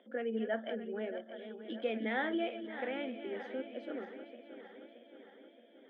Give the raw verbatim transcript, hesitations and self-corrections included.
tu credibilidad en nueve y que nadie crea en ti. Eso, eso no.